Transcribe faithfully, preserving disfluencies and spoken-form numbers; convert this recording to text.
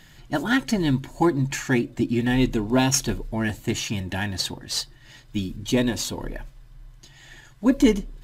It lacked an important trait that united the rest of ornithischian dinosaurs, the Genosauria. What did